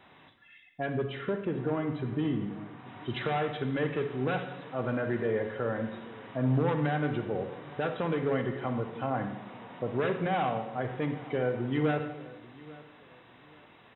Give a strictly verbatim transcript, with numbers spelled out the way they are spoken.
And the trick is going to be to try to make it less of an everyday occurrence and more manageable. That's only going to come with time. But right now, I think uh, the U S